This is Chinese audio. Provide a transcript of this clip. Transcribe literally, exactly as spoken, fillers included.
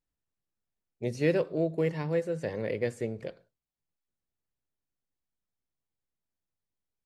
你觉得乌龟它会是怎样的一个性格？